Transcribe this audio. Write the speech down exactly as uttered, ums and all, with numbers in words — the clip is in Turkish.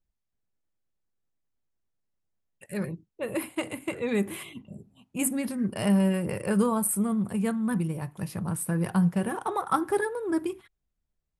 Evet. Evet. İzmir'in e, doğasının yanına bile yaklaşamaz tabii Ankara. Ama Ankara'nın da bir